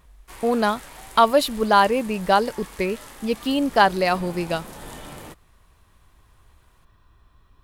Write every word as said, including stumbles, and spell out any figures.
ਉਹਨਾਂ ਅਵੱਸ਼ ਬੁਲਾਰੇ ਦੀ ਗੱਲ ਉਤੇ ਯਕੀਨ ਕਰ ਲਿਆ ਹੋਵੇਗਾ.